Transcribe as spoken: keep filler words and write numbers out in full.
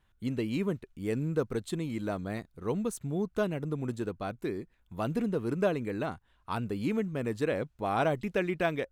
இந்த ஈவென்ட் எந்த பிரச்சனையும் இல்லாம ரொம்ப ஸ்மூத்தா நடந்து முடிஞ்சத பார்த்து வந்திருந்த விருந்தாளிங்கெல்லாம் அந்த ஈவென்ட் மேனேஜர பாராட்டி தள்ளிட்டாங்க.